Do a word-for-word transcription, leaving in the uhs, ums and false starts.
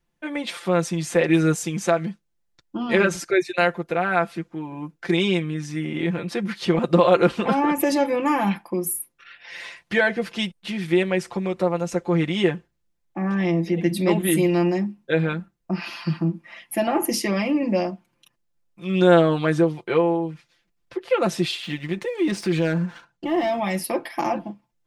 realmente fã, assim, de séries assim, sabe? Eu, Hum. essas coisas de narcotráfico, crimes e... Eu não sei por que eu adoro. Ah, você já viu Narcos? Pior que eu fiquei de ver, mas como eu tava nessa correria, Ah, é vida de não vi. medicina, né? Aham. Você não assistiu ainda? Não, mas eu, eu... Por que eu não assisti? Eu devia ter visto já. É, uai, sua cara.